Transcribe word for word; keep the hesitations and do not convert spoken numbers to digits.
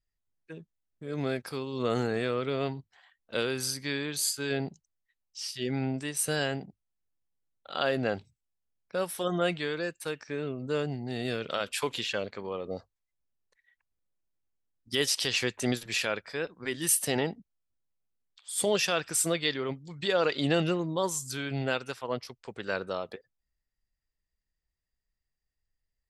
Hakkımı kullanıyorum. Özgürsün. Şimdi sen. Aynen. Kafana göre takıl dönüyor. Aa, çok iyi şarkı bu arada. Geç keşfettiğimiz bir şarkı ve listenin son şarkısına geliyorum. Bu bir ara inanılmaz düğünlerde falan çok popülerdi abi.